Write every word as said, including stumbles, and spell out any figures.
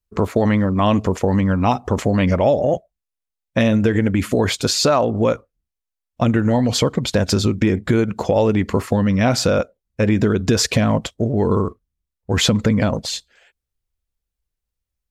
performing or non-performing or not performing at all. And they're going to be forced to sell what under normal circumstances would be a good quality performing asset at either a discount or or something else.